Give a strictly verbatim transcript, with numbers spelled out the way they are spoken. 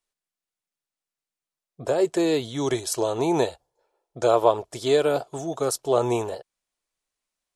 Дайте Юрі сланини, дав вам Т'єра вука з планини.